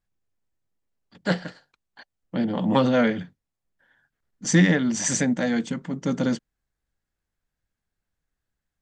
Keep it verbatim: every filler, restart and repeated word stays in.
Bueno, vamos a ver. Sí, el sesenta y ocho punto tres.